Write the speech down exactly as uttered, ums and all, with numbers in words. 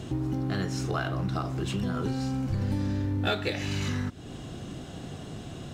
And it's flat on top, as you notice. Okay.